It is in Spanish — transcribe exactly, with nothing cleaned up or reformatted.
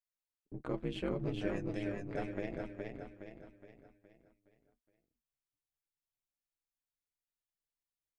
Un coffee shop donde venden café, café, café, café, café.